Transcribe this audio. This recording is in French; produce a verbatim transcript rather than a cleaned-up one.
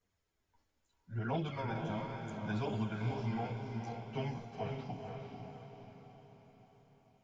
Le lendemain matin, des ordres de mouvement tombent pour la troupe.